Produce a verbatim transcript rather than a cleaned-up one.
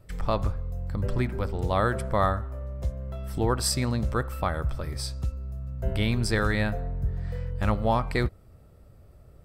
Pub complete with large bar, floor-to-ceiling brick fireplace, games area, and a walkout